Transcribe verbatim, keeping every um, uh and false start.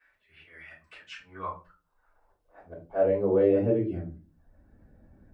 You hear him catching you up and then padding away ahead again.